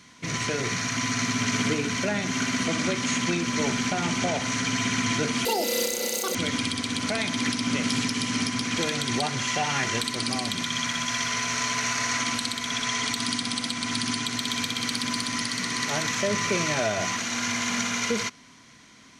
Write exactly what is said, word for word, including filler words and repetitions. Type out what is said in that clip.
So the blank from which we will start off the foot crank disc going one side at the moment. I'm taking a